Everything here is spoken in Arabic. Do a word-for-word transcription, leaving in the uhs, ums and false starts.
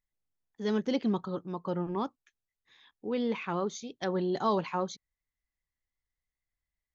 زي ما قلت لك المك- المكرونات والحواوشي او ال- اه والحواوشي.